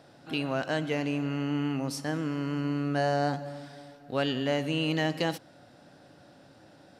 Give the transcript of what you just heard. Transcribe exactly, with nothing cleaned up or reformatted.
وأجل مسمى والذين كفروا